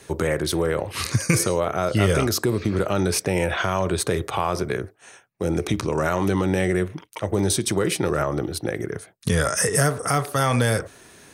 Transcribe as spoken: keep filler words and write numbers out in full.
bad as well. So I, yeah. I think it's good for people to understand how to stay positive when the people around them are negative or when the situation around them is negative. Yeah, I've, I've found that